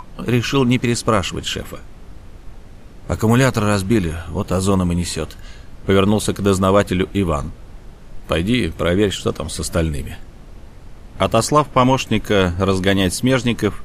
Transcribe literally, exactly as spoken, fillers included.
Решил не переспрашивать шефа. Аккумулятор разбили, вот озоном и несет. Повернулся к дознавателю Иван. Пойди проверь, что там с остальными. Отослав помощника разгонять смежников,